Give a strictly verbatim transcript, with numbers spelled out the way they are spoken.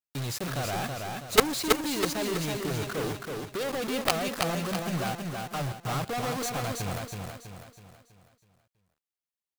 सोरखारा जौसिन बिजिरसालिनि गोहोखौ बेबायदि बाङाइ खालामगोन होनना आं माब्लाबाबो सानाखैमोन।